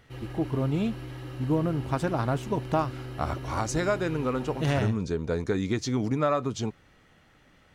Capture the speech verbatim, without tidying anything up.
있고 그러니 이거는 과세를 안 할 수가 없다. 아, 과세가 되는 거는 조금 예. 다른 문제입니다. 그러니까 이게 지금 우리나라도 지금